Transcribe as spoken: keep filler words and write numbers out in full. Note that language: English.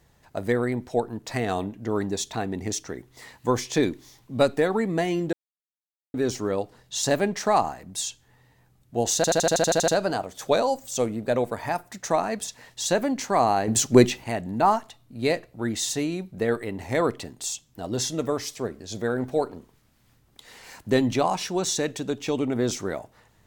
a very important town during this time in history. Verse two, but there remained of Israel seven tribes. Well, seven out of twelve, so you've got over half the tribes. Seven tribes which had not yet received their inheritance. Now listen to verse three. This is very important. Then Joshua said to the children of Israel,